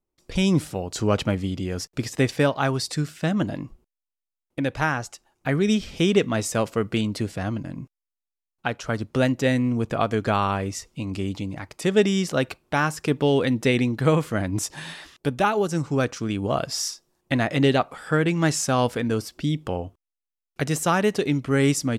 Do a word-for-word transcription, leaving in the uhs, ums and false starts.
painful to watch my videos because they felt I was too feminine. In the past, I really hated myself for being too feminine. I tried to blend in with the other guys, engaging in activities like basketball and dating girlfriends, but that wasn't who I truly was, and I ended up hurting myself and those people. I decided to embrace my